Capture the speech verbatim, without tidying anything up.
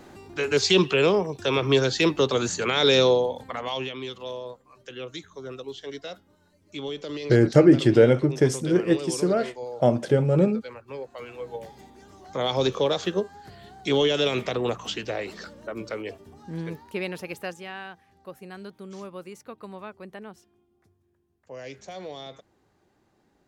de, de siempre, ¿no? Temas míos de siempre, o tradicionales, o grabados ya en mis otros anteriores discos de Andalusian Guitar. Y voy también ee, tabii ki dayanıklılık testinin etkisi var. Antrenmanın temas nuevos para mi nuevo trabajo discográfico y voy a adelantar algunas cositas ahí también. Mm, sí. Qué bien, o sea que estás ya cocinando tu nuevo disco. ¿Cómo va? Cuéntanos. Pues ahí estamos a